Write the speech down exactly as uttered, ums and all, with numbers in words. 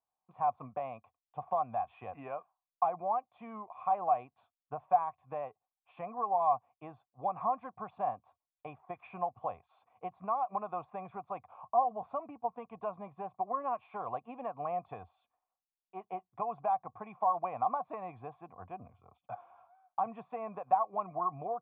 have some bank to fund that shit. Yep. I want to highlight the fact that Shangri-La is one hundred percent a fictional place. It's not one of those things where it's like, oh, well, some people think it doesn't exist, but we're not sure. Like, even Atlantis, it, it goes back a pretty far way. And I'm not saying it existed or didn't exist. I'm just saying that that one we're more